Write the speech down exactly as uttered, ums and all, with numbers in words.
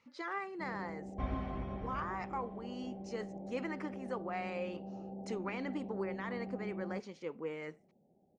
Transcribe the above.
Vaginas. Why are we just giving the cookies away to random people we're not in a committed relationship with?